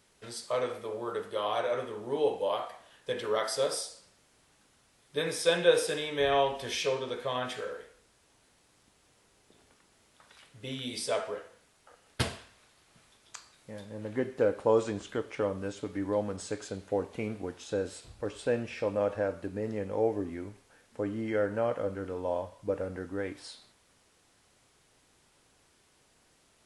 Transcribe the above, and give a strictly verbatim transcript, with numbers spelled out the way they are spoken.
out of the Word of God, out of the rule book that directs us, then send us an email to show to the contrary. Be ye separate. Yeah, and a good uh, closing scripture on this would be Romans six and fourteen, which says, "For sin shall not have dominion over you, for ye are not under the law, but under grace."